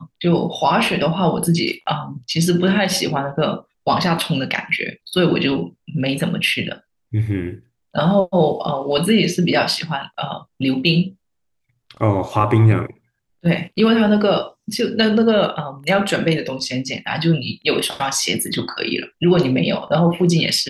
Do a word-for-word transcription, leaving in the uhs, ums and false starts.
就滑雪的话，我自己啊、嗯、其实不太喜欢那个往下冲的感觉，所以我就没怎么去的。嗯哼。然后呃，我自己是比较喜欢呃溜冰。哦，滑冰这样。对，因为它那个就那那个呃，你要准备的东西很简单，就你有一双鞋子就可以了。如果你没有，然后附近也是